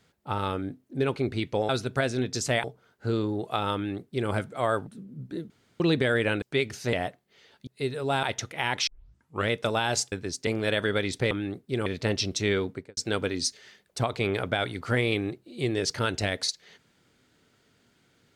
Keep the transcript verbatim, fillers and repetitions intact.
um, middle-income people. I was the president to say who, um, you know, have are totally buried on a big debt. It allowed, I took action, right? The last, this thing that everybody's paying, you know, attention to because nobody's talking about Ukraine in this context.